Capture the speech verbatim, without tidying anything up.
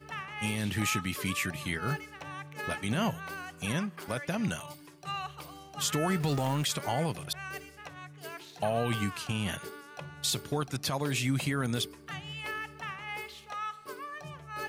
and who should be featured here, let me know and let them know. Story belongs to all of us. All you can. Support the tellers you hear in this